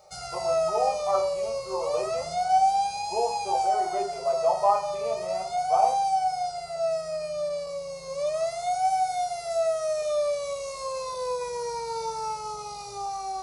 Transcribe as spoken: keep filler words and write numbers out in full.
But when rules are viewed through religion, rules feel very rigid, like don't box me in, man, right?